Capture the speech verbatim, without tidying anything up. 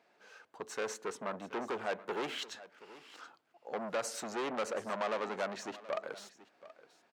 Prozess, dass man die Dunkelheit bricht, um das zu sehen, was eigentlich normalerweise gar nicht sichtbar ist.